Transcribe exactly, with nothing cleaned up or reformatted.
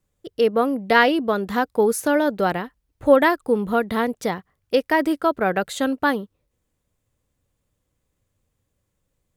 ଏବଂ ଡାଇ ବନ୍ଧା କୌଶଳ ଦ୍ୱାରା ଫୋଡ଼ା କୁମ୍ଭ ଢାଞ୍ଚା ଏକାଧିକ ପ୍ରଡକ୍ସନ୍ ପାଇଁ